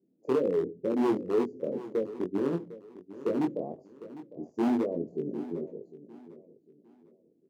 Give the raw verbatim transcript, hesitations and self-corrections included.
Today, Betty is voiced by Chet Kuzma, Sam Fox, and Steve Robinson as Michael.